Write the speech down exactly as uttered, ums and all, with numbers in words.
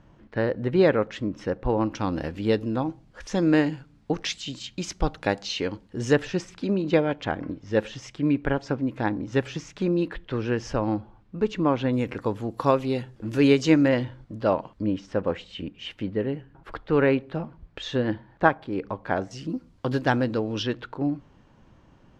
te dwie rocznice połączone w jedno, chcemy uczcić i spotkać się ze wszystkimi działaczami, ze wszystkimi pracownikami, ze wszystkimi, którzy są być może nie tylko w Łukowie. Wyjedziemy do miejscowości Świdry, w której to przy takiej okazji oddamy do użytku